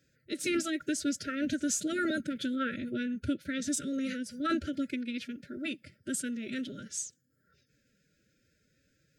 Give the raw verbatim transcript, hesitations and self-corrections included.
It seems like this was timed to the slower month of July, when Pope Francis only has one public engagement per week, the Sunday Angelus.